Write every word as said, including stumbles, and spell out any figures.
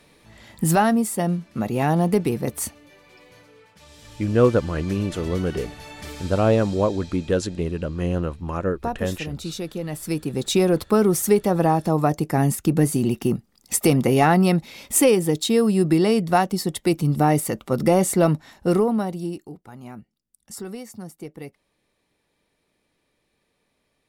Z vami sem Marijana Debevec. You know that my means are limited and that I am what would be designated a man of moderate pretensions. Papež Frančišek je na sveti večer odprl sveta vrata v Vatikanski baziliki. S tem dejanjem se je začel jubilej dva tisoč petindvajset pod geslom Romarji upanja. Slovesnost je prek